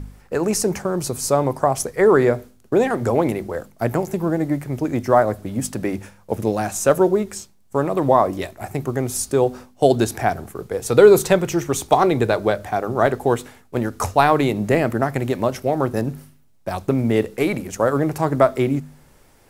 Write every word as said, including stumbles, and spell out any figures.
at least in terms of some across the area, really aren't going anywhere. I don't think we're going to get completely dry like we used to be over the last several weeks for another while yet. I think we're going to still hold this pattern for a bit. So there are those temperatures responding to that wet pattern, right? Of course, when you're cloudy and damp, you're not going to get much warmer than about the mid eighties, right? We're going to talk about eighty.